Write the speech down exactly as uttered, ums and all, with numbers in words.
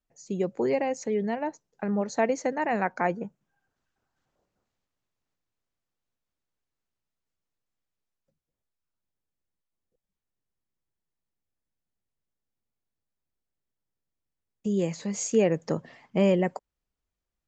Si yo pudiera desayunar, almorzar y cenar en la calle. Y eso es cierto. Eh, la